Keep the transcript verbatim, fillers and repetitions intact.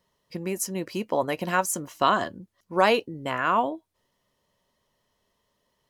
You can meet some new people and they can have some fun. Right now,